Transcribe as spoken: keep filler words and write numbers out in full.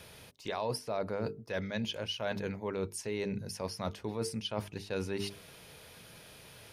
Die Aussage, der Mensch erscheint in Holozän, ist aus naturwissenschaftlicher Sicht